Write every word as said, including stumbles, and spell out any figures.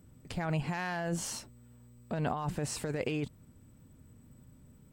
county has an office for the age